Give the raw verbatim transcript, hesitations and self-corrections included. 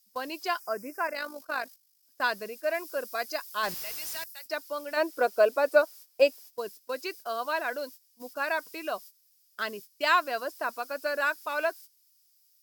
कंपनीच्या अधिकाऱ्यांमुखार सादरीकरण करपाच्या आदल्या दिसा ताच्या पंगडान प्रकल्पाचो एक पचपचीत अहवाल हाडून मुखार आपटिलो आनी त्या वेवस्थापकाचो राग पावलो